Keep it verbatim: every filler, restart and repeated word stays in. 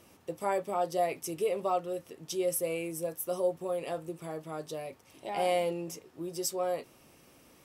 the Pride Project to get involved with G S As. That's the whole point of the Pride Project. Yeah. And we just want